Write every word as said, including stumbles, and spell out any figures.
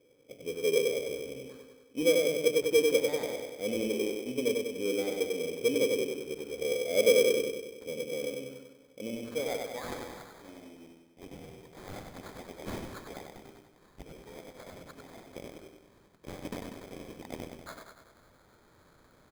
You know, if it's good to have, I mean, even if you're not getting intimidated with the other campaign, I mean, you still have fun.